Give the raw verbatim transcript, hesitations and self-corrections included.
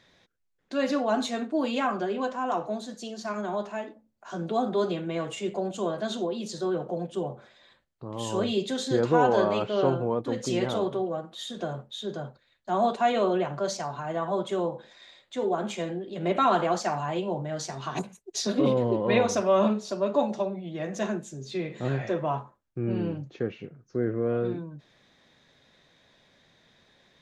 对，就完全不一样的，因为她老公是经商，然后她很多很多年没有去工作了，但是我一直都有工作，所哦，以就是节她的那奏啊，生个活都不一对节奏都样。完，是的，是的。然后她有两个小孩，然后就就完全也没办法聊小孩，因为我没有小孩，所嗯以没有什嗯，么什么共同语言这样子去，对哎，吧？嗯，嗯确实，所以说。嗯